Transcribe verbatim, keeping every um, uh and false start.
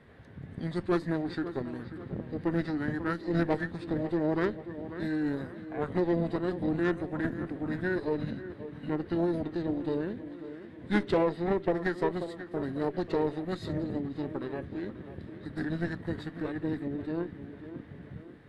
उनसे price negotiate कर लें, ऊपर नीचे हो जाएंगे प्राइस। और ये बाकी कुछ कबूतर और है, ये आठ नौ कबूतर है, गोले टुकड़े टुकड़े के और लड़ते हुए उड़ते कबूतर है। ये चार सौ में पर के हिसाब से पड़ेंगे आपको, चार सौ में सिंगल कबूतर पड़ेगा आपको। ये देख लीजिए कितने अच्छे प्यारे प्यारे कबूतर।